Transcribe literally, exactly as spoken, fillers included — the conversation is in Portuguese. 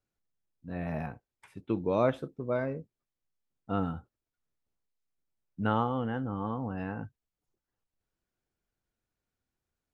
É, se tu gosta, tu vai. Ah, não, né? Não, é.